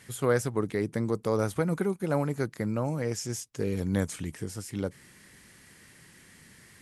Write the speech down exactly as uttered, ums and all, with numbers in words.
Uso eso porque ahí tengo todas. Bueno, creo que la única que no es este Netflix. Esa sí la